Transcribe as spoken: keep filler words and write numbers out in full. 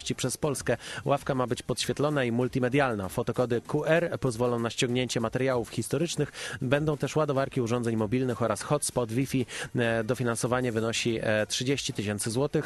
przez Polskę. Ławka ma być podświetlona i multimedialna. Fotokody Q R pozwolą na ściągnięcie materiałów historycznych. Będą też ładowarki urządzeń mobilnych oraz hotspot Wi-Fi. Dofinansowanie wynosi trzydzieści tysięcy złotych.